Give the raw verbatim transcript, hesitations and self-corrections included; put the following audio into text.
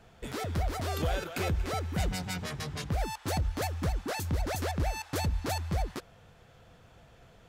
Twerk it.